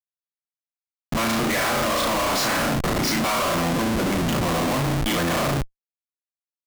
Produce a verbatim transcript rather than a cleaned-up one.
Va estudiar a l'escola Massana, participava en el grup de Vintró d'Amunt i Banyoles.